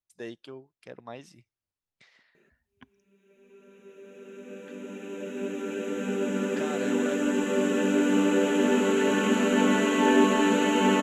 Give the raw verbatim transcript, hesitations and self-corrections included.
daí que eu quero mais ir. Cara, eu...